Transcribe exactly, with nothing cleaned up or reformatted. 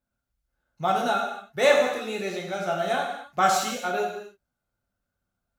मानोना बे हटेलनि रेजेंगा जानाया बासि आरो